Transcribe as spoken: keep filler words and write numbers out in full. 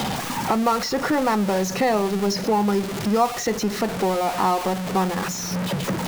Amongst the crew members killed was former York City footballer Albert Bonas.